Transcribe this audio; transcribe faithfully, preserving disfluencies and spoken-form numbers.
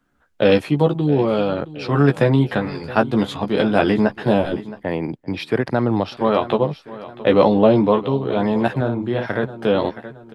آه، في برضو آه، شغل تاني كان حد من صحابي قال لي عليه ان احنا يعني نشترك نعمل مشروع يعتبر هيبقى اونلاين برضو، يعني ان احنا نبيع حاجات